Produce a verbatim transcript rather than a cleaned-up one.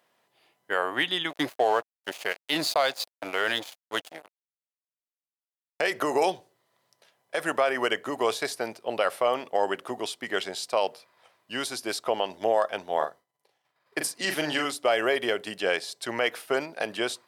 We are really looking forward to share insights and learnings with you. Hey Google! Everybody with a Google Assistant on their phone or with Google speakers installed uses this command more and more. It's even used by radio D Js to make fun and just